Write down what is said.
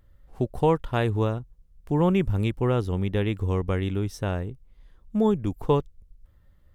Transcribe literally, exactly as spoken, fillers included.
সুখৰ ঠাই হোৱা পুৰণি ভাঙি পৰা জমিদাৰী ঘৰ-বাৰীলৈ চাই মই দুখত